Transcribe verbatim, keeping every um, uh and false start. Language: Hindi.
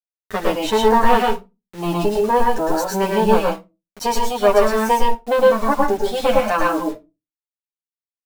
कनेक्शन तो है, लेकिन कोई दोस्त नहीं है, जिसकी वजह से मैं बहुत दुखी रहता हूँ।